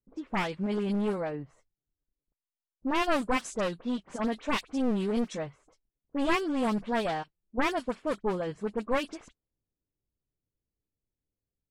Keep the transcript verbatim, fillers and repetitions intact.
five million euros. Mauro Gusto keeps on attracting new interest. The young Lyon player, one of the footballers with the greatest